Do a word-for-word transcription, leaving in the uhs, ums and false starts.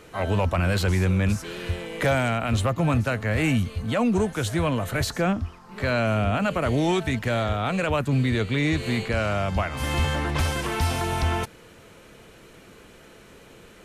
algú del Penedès, evidentment, que ens va comentar que, ei, hi ha un grup que es diuen La Fresca, que han aparegut i que han gravat un videoclip i que, bueno...